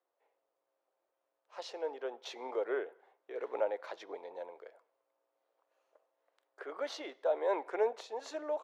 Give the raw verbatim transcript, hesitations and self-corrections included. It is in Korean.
하시는 이런 증거를 여러분 안에 가지고 있느냐는 거예요. 그것이 있다면 그는 진실로